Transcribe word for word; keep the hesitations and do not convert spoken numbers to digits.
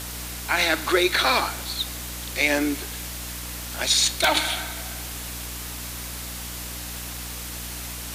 I have gray cars, and I stuff